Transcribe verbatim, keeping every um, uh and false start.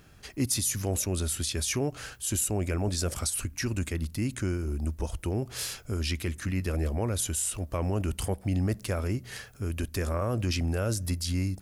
Et de ces subventions aux associations, ce sont également des infrastructures de qualité que nous portons. Euh, j'ai calculé dernièrement, là, ce sont pas moins de trente mille mètres carrés euh, de terrain, de gymnase dédiés